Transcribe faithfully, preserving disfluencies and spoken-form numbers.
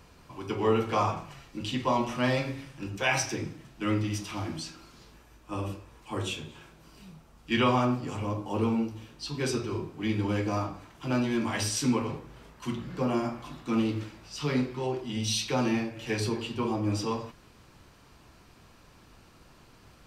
with the Word of God and keep on praying and fasting during these times of hardship. 이러한 여러 어려움 속에서도 우리 교회가 하나님의 말씀으로 굳거나 굳건히 서 있고 이 시간에 계속 기도하면서